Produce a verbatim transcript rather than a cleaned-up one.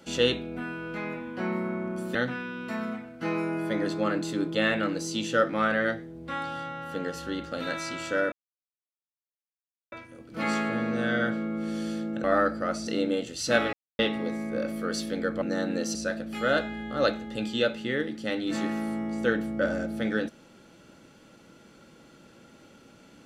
shape, finger, fingers one and two again on the C sharp minor, finger three playing that C sharp, open the string there, and bar across the A major seven shape with the first finger, and then this second fret. I like the pinky up here. You can use your third uh, finger in